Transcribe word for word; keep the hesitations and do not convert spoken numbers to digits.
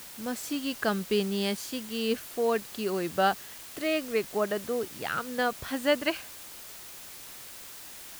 ꯃꯁꯤꯒꯤ ꯀꯝꯄꯦꯅꯤ ꯑꯁꯤꯒꯤ ꯐꯣꯔ꯭ꯗꯀꯤ ꯑꯣꯏꯕ ꯇ꯭ꯔꯦꯛ ꯔꯦꯀꯣꯔꯗ ꯑꯗꯨ ꯌꯥꯝꯅ ꯐꯖꯗ꯭ꯔꯦ꯫